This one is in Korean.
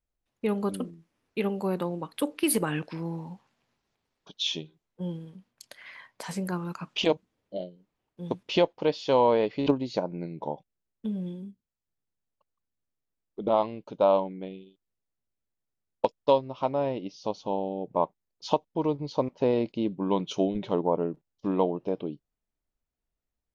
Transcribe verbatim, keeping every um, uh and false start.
이런 거 쫓, 음, 이런 거에 너무 막 쫓기지 말고, 그치. 음, 자신감을 피어, 갖고, 어, 그 음, 피어 프레셔에 휘둘리지 않는 거. 음, 그다음, 그 다음에 어떤 하나에 있어서 막 섣부른 선택이 물론 좋은 결과를 불러올 때도 있,